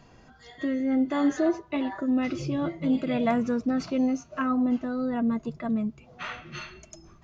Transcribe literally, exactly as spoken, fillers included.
Desde entonces, el comercio entre las dos naciones ha aumentado dramáticamente.